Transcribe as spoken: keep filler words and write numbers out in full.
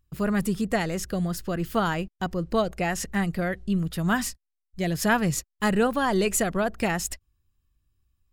Formas digitales como Spotify, Apple Podcasts, Anchor y mucho más. Ya lo sabes, arroba Alexa Broadcast